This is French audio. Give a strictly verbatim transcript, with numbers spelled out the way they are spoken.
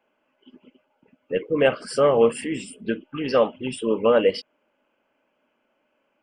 Les commerçants refusent de plus en plus souvent les chèques.